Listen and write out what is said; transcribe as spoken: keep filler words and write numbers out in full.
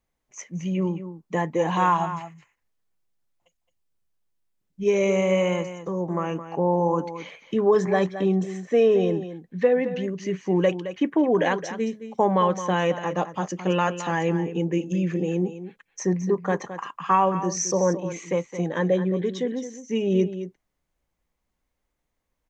view that they have. Yes, oh my God. It was like insane, very beautiful. Like people would actually come outside at that particular time in the evening to look at how the sun is setting, and then you literally see it